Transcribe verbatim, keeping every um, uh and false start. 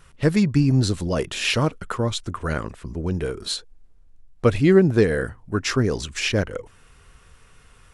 Heavy beams of light shot across the ground from the windows, but here and there were trails of shadow.